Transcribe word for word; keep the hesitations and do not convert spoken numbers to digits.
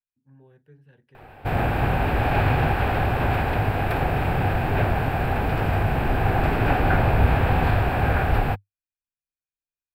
Como de pensar que